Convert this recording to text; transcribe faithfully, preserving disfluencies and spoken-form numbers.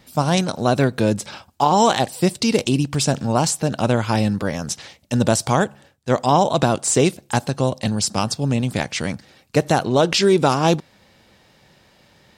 fine leather goods, all at fifty to eighty percent less than other high-end brands. And the best part? They're all about safe, ethical, and responsible manufacturing. Get that luxury vibe